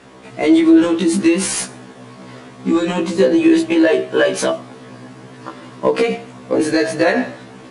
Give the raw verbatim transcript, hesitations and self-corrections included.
and you will notice this. You will notice that the U S B light lights up. Okay, once that's done,